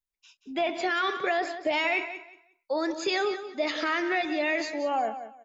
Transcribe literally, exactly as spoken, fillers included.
The town prospered until the Hundred Years' War.